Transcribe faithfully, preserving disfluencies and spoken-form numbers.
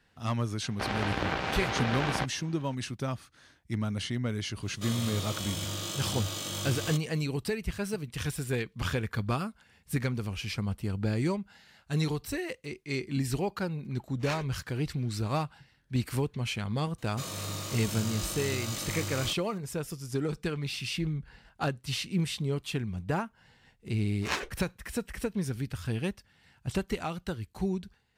העם הזה שמצביע ליכוד. כן. שהם לא מוצאים שום דבר משותף עם האנשים האלה שחושבים רק ביבי. נכון. אז אני, אני רוצה להתייחס לזה, ולהתייחס לזה בחלק הבא. זה גם דבר ששמעתי הרבה היום. אני רוצה אה, אה, לזרוק כאן נקודה מחקרית מוזרה בעקבות מה שאמרת, אה, ואני אעשה, נסתכל כאן על השעון, אני אנסה לעשות את זה לא יותר מ-שישים עד תשעים שניות של מדע, אה, קצת, קצת, קצת מזווית אחרת. אתה תיארת ריקוד